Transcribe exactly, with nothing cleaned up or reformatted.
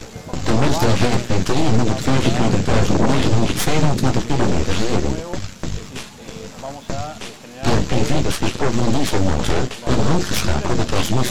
De hoofdweg N driehonderdvijfentwintigduizend negenhonderdvijfentwintig kilometer rijden. De P V is de Sport Dieselmotor, een handgeschakelde transmissie.